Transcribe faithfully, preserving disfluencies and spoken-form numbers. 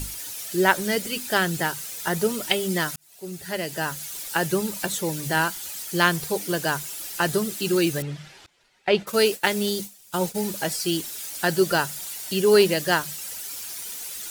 ꯂꯥꯛꯅꯗ꯭ꯔꯤꯀꯥꯟꯗ ꯑꯗꯨꯝ ꯑꯩꯅ ꯀꯨꯝꯊꯔꯒ ꯑꯗꯨꯝ ꯑꯁꯣꯝꯗ ꯂꯥꯟꯊꯣꯛꯂꯒ ꯑꯗꯨꯝ ꯏꯔꯣꯏꯕꯅꯤ꯫ ꯑꯩꯈꯣꯏ ꯑꯅꯤ ꯑꯍꯨꯝ ꯑꯁꯤ ꯑꯗꯨꯒ ꯏꯔꯣꯏꯔꯒ